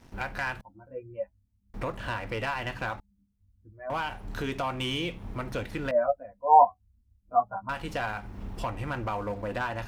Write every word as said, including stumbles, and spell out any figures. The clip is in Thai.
อาการของมะเร็งเนี่ยลดหายไปได้นะครับถึงแม้ว่าคือตอนนี้มันเกิดขึ้นแล้วแต่ก็เราสามารถที่จะผ่อนให้มันเบาลงไปได้นะครับ